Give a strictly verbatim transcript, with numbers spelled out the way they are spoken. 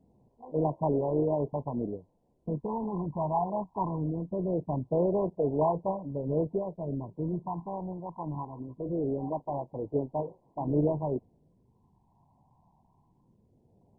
de la calidad de vida de esa familia. Esto nos gustará los corregimientos de San Pedro, Teguata, Venecia, San Martín y Santo Domingo con mejoramientos de vivienda para trescientas familias habitantes.